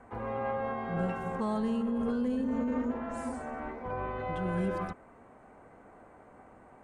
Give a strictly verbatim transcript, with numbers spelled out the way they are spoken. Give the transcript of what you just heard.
The falling leaves drift